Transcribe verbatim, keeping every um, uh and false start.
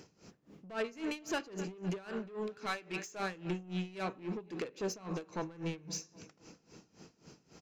By using names such as Lim Dian, Leong Kai Bixia, and Ling Yi Yap, we hope to capture some of the common names.